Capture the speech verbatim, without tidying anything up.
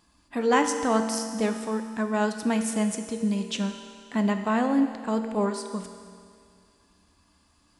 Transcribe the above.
Her last thoughts, therefore, aroused my sensitive nature, and a violent outburst of